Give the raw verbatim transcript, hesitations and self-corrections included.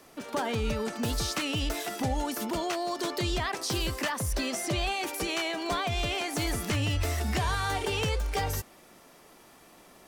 Поют мечты, пусть будут ярче краски в свете моей звезды. Горит костер.